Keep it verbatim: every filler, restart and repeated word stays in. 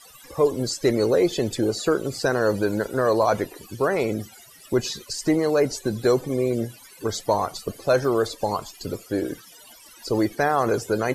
potent stimulation to a certain center of the neurologic brain, which stimulates the dopamine response, the pleasure response to the food. So we found as the